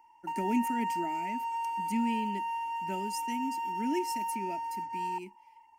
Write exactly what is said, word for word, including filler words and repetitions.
or going for a drive, doing those things really sets you up to be